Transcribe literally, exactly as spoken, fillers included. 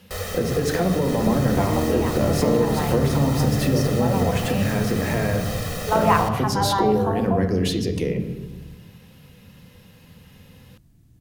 It's, it's kind of blowing my mind right now. It, uh, so it's the first time since two thousand one Washington hasn't had an offensive score in a regular season game.